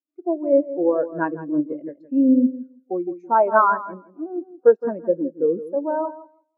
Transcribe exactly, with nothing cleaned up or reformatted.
comfortable with or not even going to entertain, or you try it on and mm, first time it doesn't go so well,